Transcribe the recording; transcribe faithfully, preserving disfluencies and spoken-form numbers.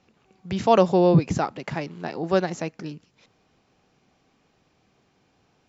before the whole world wakes up that kind like overnight cycling